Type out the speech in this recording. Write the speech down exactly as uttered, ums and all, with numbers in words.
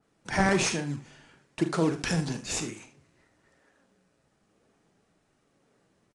passion to codependency.